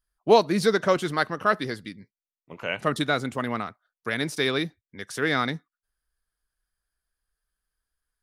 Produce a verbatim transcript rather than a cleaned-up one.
Well, these are the coaches Mike McCarthy has beaten. Okay. From two thousand twenty-one on. Brandon Staley, Nick Sirianni,